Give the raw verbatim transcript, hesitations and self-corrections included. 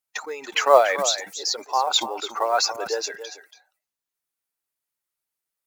Between the tribes, it's impossible to cross the desert.